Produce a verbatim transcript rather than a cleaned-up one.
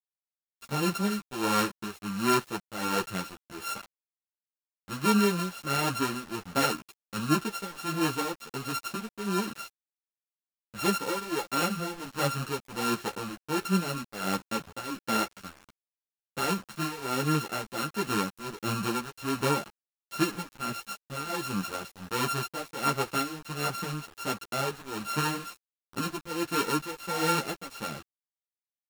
twenty twenty-four is the year for paying attention to yourself. Begin your week now with Bite, and you can start seeing results in just two to three weeks. Just order your own home impression kit today for only fourteen ninety-five dollars at Bite dot com. Bite clear liners are doctor-directed and delivered to your door. Treatment costs thousands less than braces, special offer financing options, such eligible insurance, and you can pay with your H S A or F S A.